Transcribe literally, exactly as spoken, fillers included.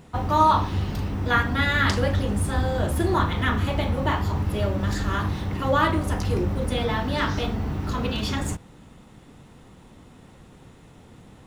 แล้วก็ล้างหน้าด้วยคลีนเซอร์ซึ่งหมอแนะนำให้เป็นรูปแบบของเจลนะคะเพราะว่าดูจากผิวคุณเจแล้วเนี่ยเป็นคอมบิเนชั่น